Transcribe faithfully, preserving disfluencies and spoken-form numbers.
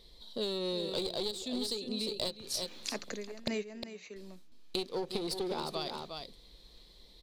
Øh, og, jeg, og jeg synes egentlig, at... Откровенные фильмы. Et okay stykke arbejde.